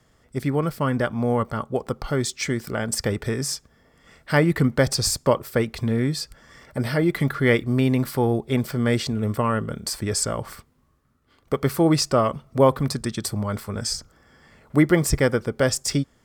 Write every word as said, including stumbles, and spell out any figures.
if you want to find out more about what the post-truth landscape is, how you can better spot fake news, and how you can create meaningful informational environments for yourself. But before we start, welcome to Digital Mindfulness. We bring together the best teachers